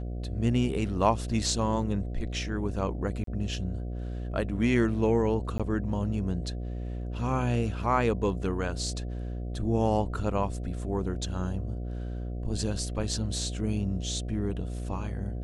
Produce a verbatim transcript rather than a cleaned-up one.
To many a lofty song and picture without recognition, I'd rear laurel-covered monument, high, high above the rest, to all cut off before their time, possessed by some strange spirit of fire.